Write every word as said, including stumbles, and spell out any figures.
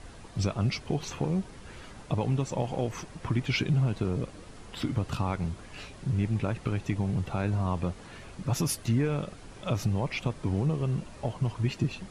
sehr anspruchsvoll. Aber um das auch auf politische Inhalte zu übertragen, neben Gleichberechtigung und Teilhabe, was ist dir als Nordstadt-Bewohnerin auch noch wichtig?